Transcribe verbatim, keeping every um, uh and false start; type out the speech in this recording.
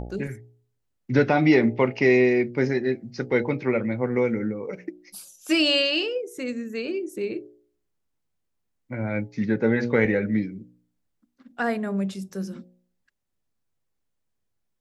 ¿Tú? Yo también, porque pues eh, eh, se puede controlar mejor lo del olor. Sí, sí, sí, sí, sí. Ah, sí, yo también escogería el mismo. Ay, no, muy chistoso.